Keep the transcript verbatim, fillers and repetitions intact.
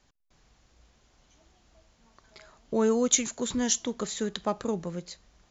ой очень вкусная штука все это попробовать